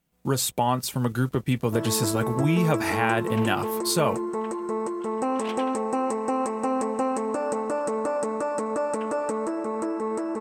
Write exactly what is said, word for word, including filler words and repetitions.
response from a group of people that just says like, we have had enough. So